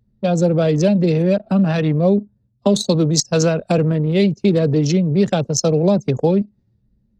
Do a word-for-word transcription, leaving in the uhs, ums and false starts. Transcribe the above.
ئازەربایجان دەیەوێ ئەم هەریمە و ئەو سەد و بیست هەزار ئەرمەنیەی تێدا دەژین بیخاتە سەر وڵاتی خۆی